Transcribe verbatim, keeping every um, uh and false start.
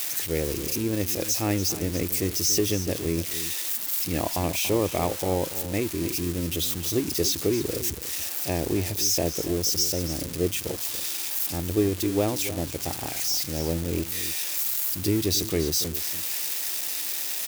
really, even if at times they make a decision that we, you know, aren't sure about, or maybe even just completely disagree with, uh, we have said that we'll sustain that individual. And we would do well to remember that act, you know, when we do disagree with some